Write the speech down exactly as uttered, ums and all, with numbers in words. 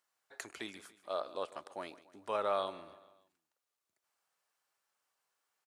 completely uh, lost my point. But um,